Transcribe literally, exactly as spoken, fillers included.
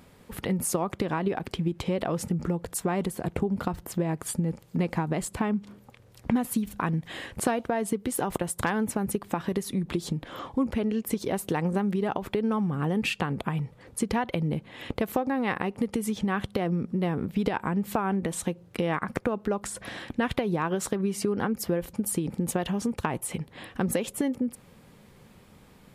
entsorgte Radioaktivität aus dem Block zwei des Atomkraftwerks Neckar-Westheim massiv an, zeitweise bis auf das dreiundzwanzigfache des üblichen und pendelt sich erst langsam wieder auf den normalen Stand ein. Zitat Ende. Der Vorgang ereignete sich nach dem der Wiederanfahren des Reaktorblocks nach der Jahresrevision am zwölften zehnten zweitausenddreizehn. Am sechzehnten